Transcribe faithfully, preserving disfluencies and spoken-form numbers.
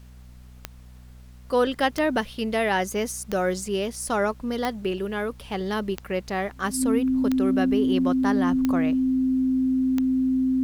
কলকাতাৰ বাসিন্দা ৰাজেশ দৰ্জীয়ে চড়ক মেলাত বেলুন আৰু খেলনা বিক্ৰেতাৰ আচৰিত ফটোৰ বাবে এই বঁটা লাভ কৰে।